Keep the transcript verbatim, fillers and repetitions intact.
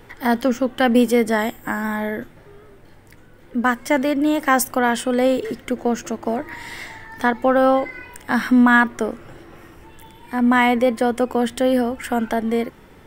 তোশকটা ভিজে যায়। আর বাচ্চাদের নিয়ে কাজ করা আসলে একটু কষ্টকর, তারপরেও মা তো মায়েদের যত কষ্টই হোক সন্তানদের